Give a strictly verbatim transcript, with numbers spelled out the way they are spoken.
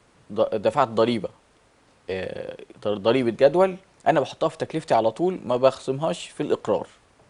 دفعت ضريبه ضريبه جدول، انا بحطها في تكلفتي على طول، ما بخصمهاش في الاقرار.